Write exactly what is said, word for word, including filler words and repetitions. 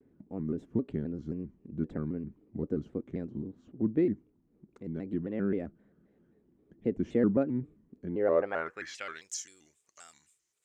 on those foot candles and determine what those foot candles would be in that given area. Hit the share button, and you're automatically starting to